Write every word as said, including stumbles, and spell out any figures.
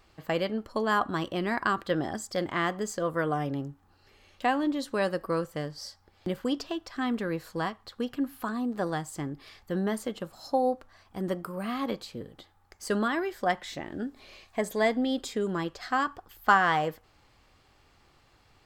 if I didn't pull out my inner optimist and add the silver lining. Challenge is where the growth is. And if we take time to reflect, we can find the lesson, the message of hope, and the gratitude. So my reflection has led me to my top five